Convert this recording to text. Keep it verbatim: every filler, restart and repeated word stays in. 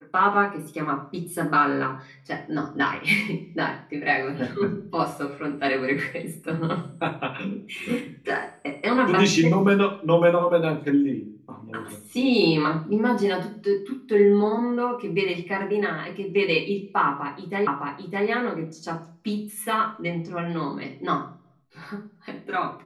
Papa che si chiama Pizza Balla. Cioè, no, dai, dai, ti prego, non posso affrontare pure questo. Cioè, è è una Tu dici barzelletta. nome, no- nome, nome anche lì. Ah, Famoso. sì, ma immagina tutto, tutto il mondo che vede il cardinale, che vede il Papa, itali- Papa italiano che c'ha pizza dentro al nome. No, è troppo.